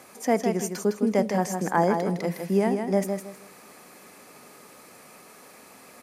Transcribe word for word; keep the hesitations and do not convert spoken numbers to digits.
Gleichzeitiges Drücken der Tasten Alt und F vier lässt